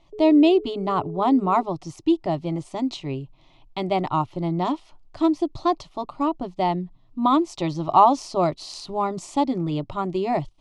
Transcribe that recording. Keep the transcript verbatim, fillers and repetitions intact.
There may be not one marvel to speak of in a century, and then often enough comes a plentiful crop of them. Monsters of all sorts swarm suddenly upon the earth,